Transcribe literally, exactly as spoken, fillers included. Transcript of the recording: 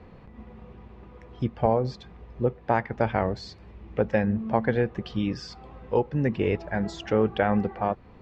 He paused, looked back at the house, but then pocketed the keys, opened the gate and strode down the path.